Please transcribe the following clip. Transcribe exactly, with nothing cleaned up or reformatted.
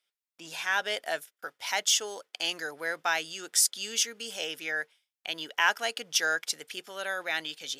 the habit of perpetual anger, whereby you excuse your behavior and you act like a jerk to the people that are around you because you